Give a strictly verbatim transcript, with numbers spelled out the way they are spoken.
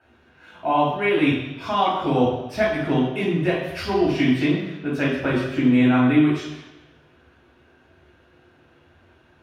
Our really hardcore, technical, in-depth troubleshooting that takes place between me and Andy, which